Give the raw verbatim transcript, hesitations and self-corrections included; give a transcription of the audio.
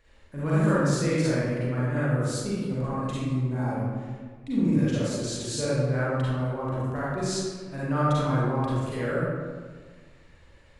And whatever mistakes I make in my manner of speaking upon it to you now, do me the justice to set them down to my want of practice, and not to my want of care.